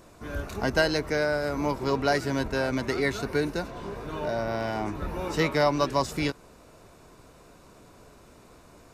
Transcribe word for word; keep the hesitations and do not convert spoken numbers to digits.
Uiteindelijk uh, mogen we heel blij zijn met, uh, met de eerste punten. Uh, zeker omdat we als vier